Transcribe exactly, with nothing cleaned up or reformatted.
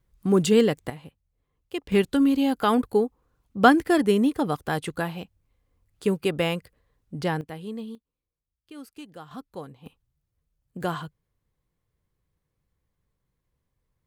مجھے لگتا ہے کہ پھر تو میرے اکاؤنٹ کو بند کر دینے کا وقت آ چکا ہے کیونکہ بینک جانتا ہی نہیں کہ اس کے گاہک کون ہیں۔ (گاہک)